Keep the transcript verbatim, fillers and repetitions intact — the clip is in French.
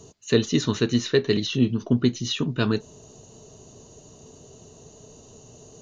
Celles-ci sont satisfaites à l'issue d'une compétition permettant